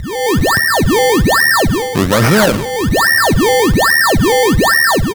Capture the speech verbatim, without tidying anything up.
Уважаем!